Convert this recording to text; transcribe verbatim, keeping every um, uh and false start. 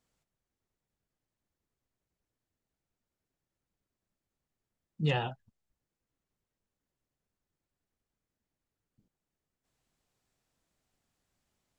Dạ.